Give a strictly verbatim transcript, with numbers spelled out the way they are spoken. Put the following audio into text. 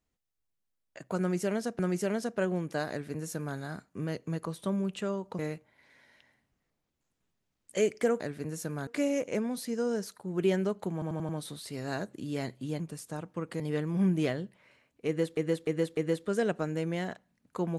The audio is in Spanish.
Cuando me hicieron esa, cuando me hicieron esa pregunta el fin de semana, me, me costó mucho que, eh, creo que el fin de semana, que hemos ido descubriendo como, como sociedad y a, y a contestar porque a nivel mundial, eh, des- eh, des- eh, des- eh, después de la pandemia, como